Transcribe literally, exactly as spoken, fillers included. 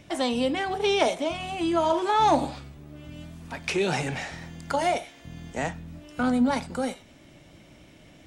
Guys ain't here now. Where they at? They ain't here. You all alone. I kill him. Go ahead. Yeah? I don't even like him. Go ahead.